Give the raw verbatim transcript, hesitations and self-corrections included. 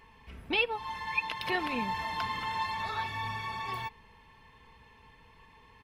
Mabel, come here.